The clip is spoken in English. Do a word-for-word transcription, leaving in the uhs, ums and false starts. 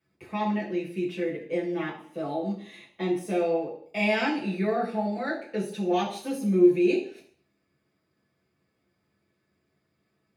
prominently featured in that film. And so, Anne, your homework is to watch this movie.